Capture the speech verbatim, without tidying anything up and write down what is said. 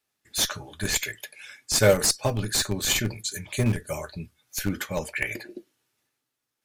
School District serves public school students in kindergarten through twelfth grade.